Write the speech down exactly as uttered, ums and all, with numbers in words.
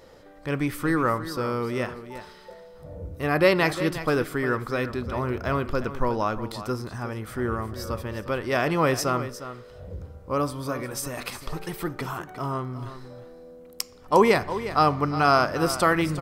Gonna be free roam, so yeah. And I didn't actually get to play the free roam because I did only I only played the prologue, which doesn't have any free roam stuff in it. But yeah, anyways, um, what else was I gonna say? I completely forgot. Um, oh yeah, um, when uh, in the starting